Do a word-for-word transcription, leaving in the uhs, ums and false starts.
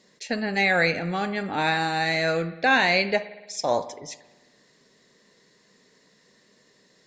Ternary ammonium iodide salt is